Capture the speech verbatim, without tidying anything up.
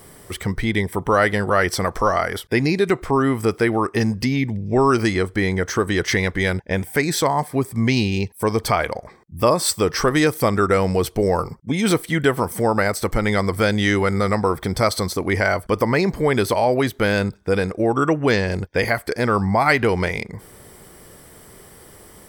competing for bragging rights and a prize. They needed to prove that they were indeed worthy of being a trivia champion and face off with me for the title. Thus, the Trivia Thunderdome was born. We use a few different formats depending on the venue and the number of contestants that we have, but the main point has always been that in order to win, they have to enter my domain.